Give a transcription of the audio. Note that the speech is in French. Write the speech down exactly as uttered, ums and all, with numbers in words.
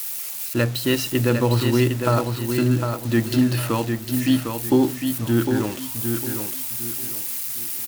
La pièce est d'abord jouée à l' de Guildford, puis au de Londres.